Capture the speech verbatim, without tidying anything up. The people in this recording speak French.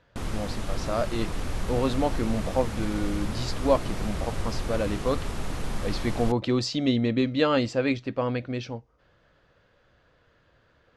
Non, c'est pas ça. Et heureusement que mon prof de d'histoire, qui était mon prof principal à l'époque, bah, il se fait convoquer aussi, mais il m'aimait bien et il savait que j'étais pas un mec méchant.